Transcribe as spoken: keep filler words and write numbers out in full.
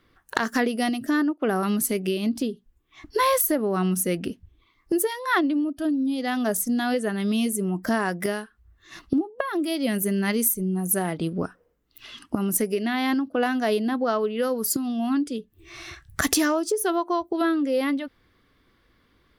Akaliga ne kaanukula Wamusege nti, naye ssebo Wamusege, nze nga ndi muto nnyo era nga sinnaweza na myezi mukaaga. Mu bbanga eryo nze nali sinnazaalibwa. Wamusege n'ayanukula nga yenna bw'awulira obusungu nti, kati awo kisoboka okuba nga eyanjo